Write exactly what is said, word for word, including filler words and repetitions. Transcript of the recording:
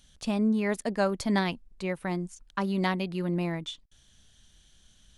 Ten years ago tonight, dear friends, I united you in marriage.